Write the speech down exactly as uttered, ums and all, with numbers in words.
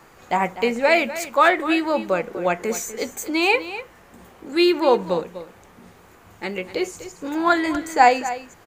That is why it's called weaver bird. What is its name? Weaver bird. And it is small in size.